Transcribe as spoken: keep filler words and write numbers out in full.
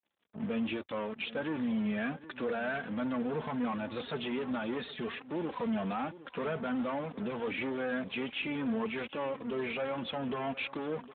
Będzie to cztery linie, które będą uruchomione. W zasadzie jedna jest już uruchomiona, które będą dowoziły dzieci, młodzież do, dojeżdżającą do szkół